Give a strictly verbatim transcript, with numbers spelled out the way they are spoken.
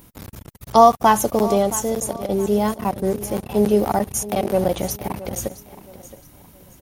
All classical dances of India have roots in Hindu arts and religious practices.